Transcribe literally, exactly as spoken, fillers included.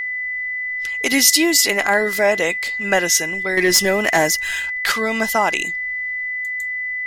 It is used in Ayurvedic medicine where it is known as "Kurumathati".